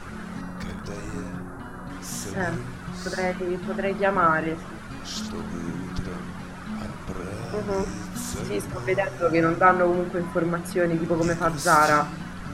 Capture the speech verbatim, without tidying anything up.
Eh, potrei, potrei chiamare. Uh-huh. Sì, sto vedendo che non danno comunque informazioni tipo come fa Zara.